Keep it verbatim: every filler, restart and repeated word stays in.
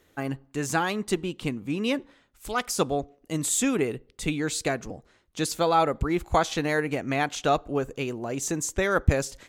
designed to be convenient, flexible, and suited to your schedule. Just fill out a brief questionnaire to get matched up with a licensed therapist